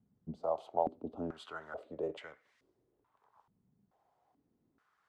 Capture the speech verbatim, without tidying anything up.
themselves multiple times during our few day trip.